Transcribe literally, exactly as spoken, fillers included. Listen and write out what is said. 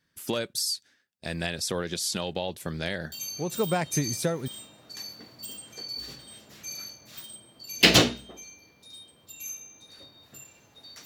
flips, and then it sort of just snowballed from there. Well, let's go back to start with.